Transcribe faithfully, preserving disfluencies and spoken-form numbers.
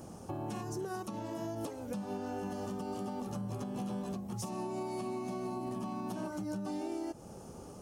as my breath arrives. Sing of your